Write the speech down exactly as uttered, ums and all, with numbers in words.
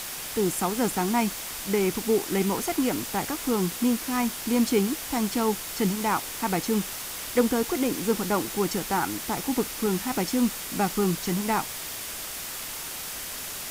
Từ sáu giờ sáng nay, để phục vụ lấy mẫu xét nghiệm tại các phường Minh Khai, Liêm Chính, Thanh Châu, Trần Hưng Đạo, Hai Bà Trưng, đồng thời quyết định dừng hoạt động của chợ tạm tại khu vực phường Hai Bà Trưng và phường Trần Hưng Đạo.